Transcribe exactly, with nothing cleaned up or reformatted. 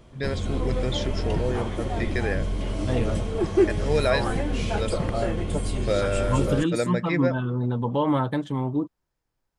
ان انا اسوق وانت ما تشوفش ورايا ومش عارف ايه كده يعني. ايوه كان هو اللي عايز يخش المدرسه. ف... هو استغل فلما السفر جه بقى، من باباه ما كانش موجود.